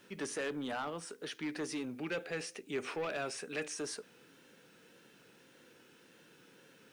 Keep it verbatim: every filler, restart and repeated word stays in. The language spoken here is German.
Desselben Jahres spielte sie in Budapest ihr vorerst letztes